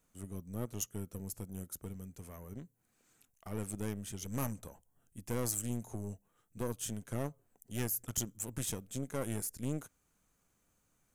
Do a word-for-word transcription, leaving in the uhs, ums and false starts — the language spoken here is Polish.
wygodna, troszkę tam ostatnio eksperymentowałem, ale wydaje mi się, że mam to. I teraz w linku do odcinka jest, znaczy w opisie odcinka jest link